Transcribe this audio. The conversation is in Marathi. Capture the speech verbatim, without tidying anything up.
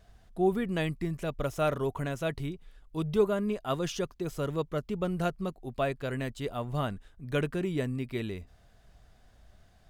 कोविड नाईन्टीनचा प्रसार रोखण्यासाठी उद्योगांनी आवश्यक ते सर्व प्रतिबंधात्मक उपाय करण्याचे आव्हान गडकरी यांनी केले.